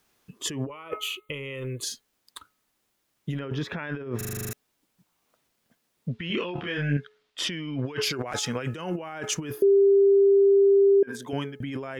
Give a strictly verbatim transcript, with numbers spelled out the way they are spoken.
to watch and, you know, just kind of be open to what you're watching. Like, don't watch with it's going to be like